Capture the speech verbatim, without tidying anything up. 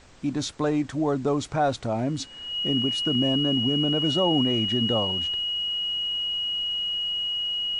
he displayed toward those pastimes in which the men and women of his own age indulged.